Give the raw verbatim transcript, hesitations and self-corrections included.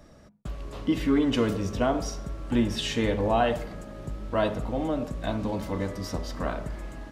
If you enjoyed these drums, please share, like, write a comment and don't forget to subscribe.